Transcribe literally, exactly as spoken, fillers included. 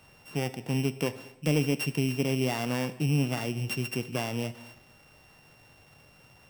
fuoco condotto dall'esercito israeliano in un raid in Cisgiordania.